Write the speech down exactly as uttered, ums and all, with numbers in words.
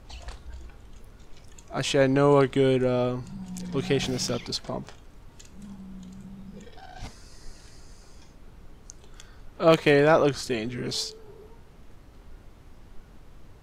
Actually, I know a good uh, location to set up this pump. Okay, that looks dangerous.